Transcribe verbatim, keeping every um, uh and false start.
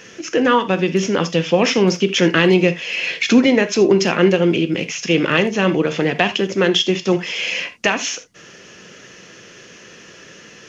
Ganz genau, aber wir wissen aus der Forschung, es gibt schon einige Studien dazu, unter anderem eben Extrem einsam oder von der Bertelsmann Stiftung, dass